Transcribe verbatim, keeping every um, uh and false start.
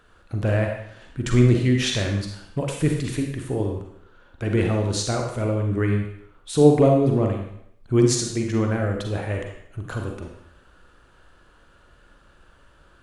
And there, between the huge stems, not fifty feet before them, they beheld a stout fellow in green, sore glum with running, who instantly drew an arrow to the head and covered them.